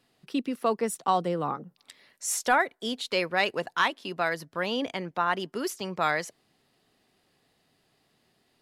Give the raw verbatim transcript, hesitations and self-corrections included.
keep you focused all day long. Start each day right with I Q Bar's brain and body boosting bars.